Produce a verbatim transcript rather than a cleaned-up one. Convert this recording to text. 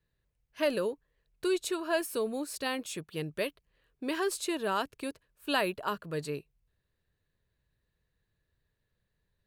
Hello تُہۍ چھِو حظ سومو سٹینڈ شُپین پٮ۪ٹھ مےٚ حظ چھِ راتھ کیُتھ فلایٹ اکھ بجے۔